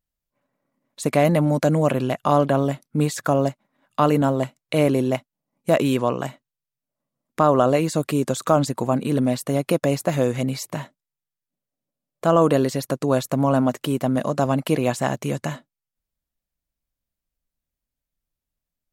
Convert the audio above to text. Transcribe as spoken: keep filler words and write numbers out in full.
Sekä ennen muuta nuorille Aldalle, Miskalle, Alinalle, Eelille ja Iivolle. Paulalle iso kiitos kansikuvan ilmeestä ja kepeistä höyhenistä. Taloudellisesta tuesta molemmat kiitämme Otavan kirjasäätiötä.